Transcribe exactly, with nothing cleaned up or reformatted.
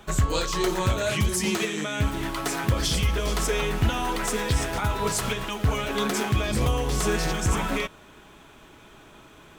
It's what you wanna do. Beauty demands, but she don't take notice. I would split the world into like Moses just to get.